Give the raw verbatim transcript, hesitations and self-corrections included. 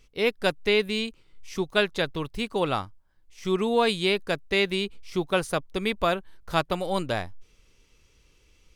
एह् कत्ते दी शुक्ल चतुर्थी कोला शुरू होइयै कत्ते दी शुक्ल सप्तमी पर खत्म होंदा ऐ।